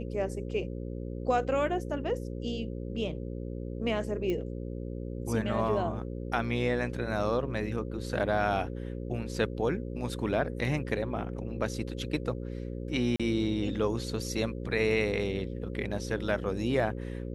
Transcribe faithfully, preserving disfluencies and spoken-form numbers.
que hace que cuatro horas tal vez, y bien, me ha servido. Sí, me ha ayudado. Bueno, a mí el entrenador me dijo que usara un Cepol muscular, es en crema, un vasito chiquito, y lo uso siempre lo que viene a ser la rodilla